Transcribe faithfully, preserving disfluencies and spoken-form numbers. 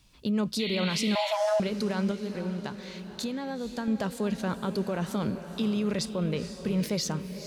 Y no quiere, aún así no hombre. Turandot le pregunta: ¿quién ha dado tanta fuerza a tu corazón? Y Liu responde: princesa,